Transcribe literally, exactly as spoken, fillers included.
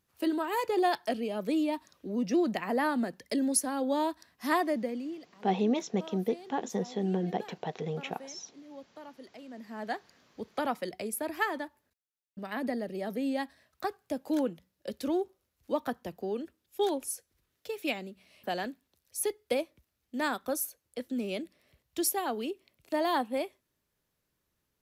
في المعادلة الرياضية وجود علامة المساواة هذا دليل. Fahimi semakin berdebat dan Sun back to paddling trust. اللي هو الطرف الأيمن هذا والطرف الأيسر هذا. المعادلة الرياضية قد تكون true وقد تكون false. كيف يعني؟ مثلا ستة ناقص اثنين تساوي ثلاثة